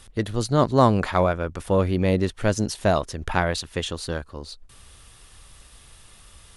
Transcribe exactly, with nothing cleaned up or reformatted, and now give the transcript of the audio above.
It was not long, however, before he made his presence felt in Paris official circles.